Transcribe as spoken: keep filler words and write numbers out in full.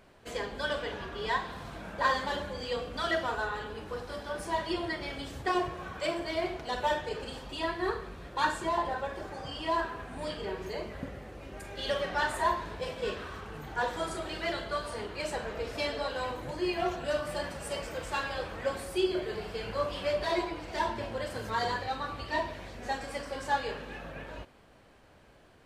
No lo permitía, además los judíos no le pagaban los impuestos, entonces había una enemistad desde la parte cristiana hacia la parte judía muy grande. Y lo que pasa es que Alfonso primero entonces empieza protegiendo a los judíos, luego Sánchez sexto el Sabio los sigue protegiendo y ve tal enemistad que por eso más adelante vamos a explicar, Sánchez sexto el Sabio